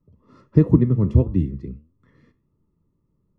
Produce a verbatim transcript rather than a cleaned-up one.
เฮ้ยคุณนี่เป็นคนโชคดีจริง